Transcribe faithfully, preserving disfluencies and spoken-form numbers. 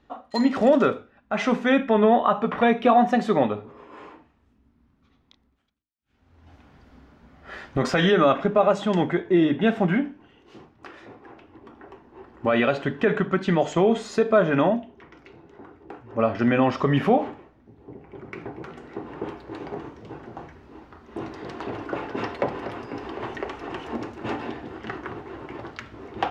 Au micro-ondes, à chauffer pendant à peu près quarante-cinq secondes. Donc ça y est, ma préparation donc est bien fondue. Bon, il reste quelques petits morceaux, c'est pas gênant. Voilà, je mélange comme il faut.